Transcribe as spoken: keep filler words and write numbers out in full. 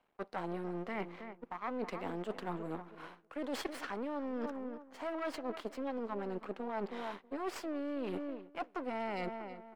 것도 아니었는데 마음이 되게 안 좋더라고요. 그래도 십사 년 사용하시고 기증하는 거면은 그동안 열심히 예쁘게